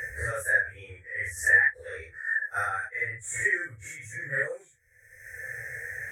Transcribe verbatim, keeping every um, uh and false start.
does that mean exactly? Uh, and two, did you know